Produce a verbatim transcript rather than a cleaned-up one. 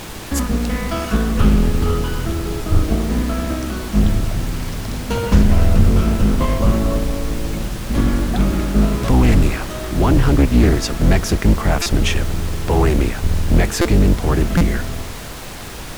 Bohemia, one hundred years of Mexican craftsmanship. Bohemia, Mexican imported beer.